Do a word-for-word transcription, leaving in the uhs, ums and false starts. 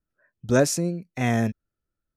blessing and